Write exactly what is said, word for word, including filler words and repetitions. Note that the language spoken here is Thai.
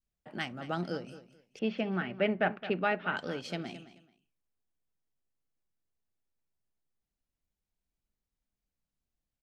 ไหนมาบ้างเอ่ยที่เชียงใหม่เป็นแบบทริปไหว้พระเอ่ยใช่ไหม